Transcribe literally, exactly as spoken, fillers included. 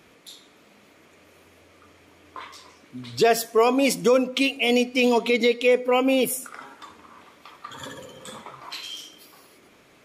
Just promise, don't kick anything, okay, J K? Promise.